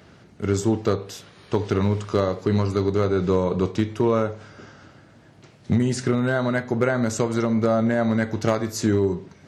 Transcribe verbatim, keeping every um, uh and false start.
rezultat tog trenutka koji može da ga dovede do, do titule. Mi iskreno nemamo neko breme, s obzirom da nemamo neku tradiciju